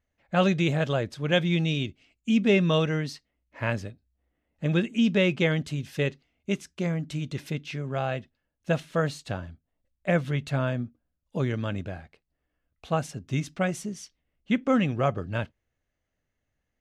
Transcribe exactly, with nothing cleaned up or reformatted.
L E D headlights, whatever you need, eBay Motors has it. And with eBay Guaranteed Fit, it's guaranteed to fit your ride the first time, every time, or your money back. Plus, at these prices, you're burning rubber, not